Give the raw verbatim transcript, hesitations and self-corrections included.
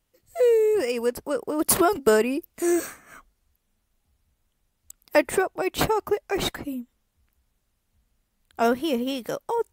Hey, what's what, what's wrong, buddy? I dropped my chocolate ice cream. Oh, here, here you go. Oh,